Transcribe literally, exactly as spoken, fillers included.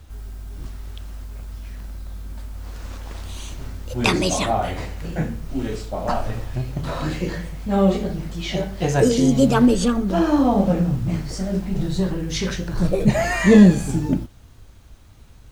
Où est-ce pas Non, j'ai pas de t-shirt. Il est dans mes jambes. Oh, bah non, merde, ça va depuis deux heures, elle le cherche pas. Viens ici.